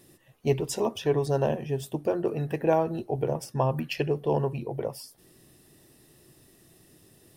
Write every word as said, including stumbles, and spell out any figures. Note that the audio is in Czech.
Je docela přirozené, že vstupem do integrální obraz má být šedotónový obraz.